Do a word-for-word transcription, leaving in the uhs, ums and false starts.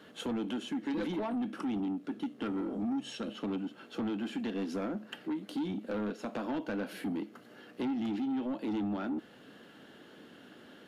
sur le dessus, une, une prune, une petite euh, mousse sur le, sur le dessus des raisins, oui. qui euh, s'apparente à la fumée. Et les vignerons et les moines